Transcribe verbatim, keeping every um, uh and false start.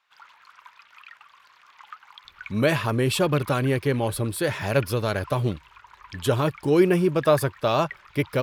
میں ہمیشہ برطانیہ کے موسم سے حیرت زدہ رہتا ہوں، جہاں کوئی نہیں بتا سکتا کہ کب